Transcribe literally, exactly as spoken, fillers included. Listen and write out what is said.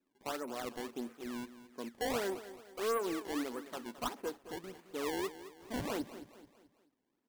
part of why they continue from pouring early in the recovery process, because he's so talented.